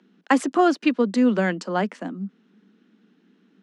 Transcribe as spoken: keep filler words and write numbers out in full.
I suppose people do learn to like them.